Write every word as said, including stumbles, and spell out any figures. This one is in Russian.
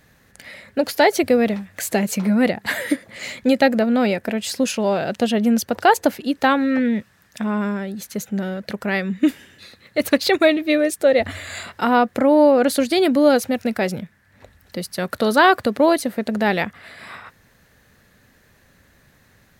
Ну, кстати говоря, кстати говоря, не так давно я, короче, слушала тоже один из подкастов, и там, а, естественно, True Crime. Это вообще моя любимая история. А, про рассуждение было о смертной казни. То есть кто за, кто против и так далее.